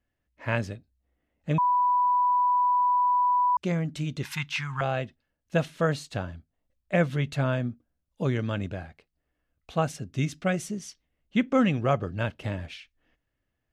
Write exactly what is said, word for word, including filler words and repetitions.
has it. And guaranteed to fit your ride the first time, every time, or your money back. Plus, at these prices, you're burning rubber, not cash.